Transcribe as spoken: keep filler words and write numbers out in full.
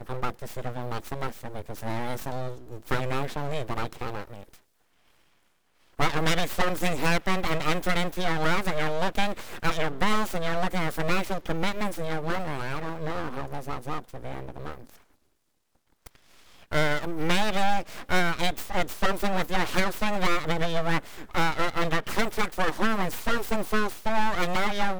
if I'm back to Citadel next semester, because there is a financial need that I cannot meet. Right? Or maybe something happened and entered into your lives, and you're looking at your bills, and you're looking at financial commitments, and you're wondering, I don't know how this adds up to the end of the month. Uh, maybe uh, it's, it's something with your housing that maybe you were uh, under contract for a home and something falls through and now you're